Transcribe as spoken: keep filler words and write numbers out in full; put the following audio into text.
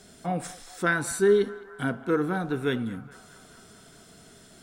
Enfin, c'est un pervin de vigne.